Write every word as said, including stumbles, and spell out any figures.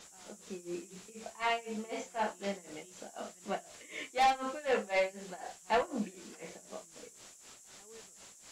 Okay, if I mess up, then I mess up. But yeah, I'm gonna embarrass, but I won't beat myself up for it.